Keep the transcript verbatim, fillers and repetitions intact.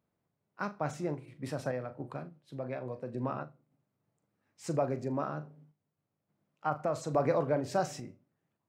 Apa sih yang bisa saya lakukan sebagai anggota jemaat, sebagai jemaat, atau sebagai organisasi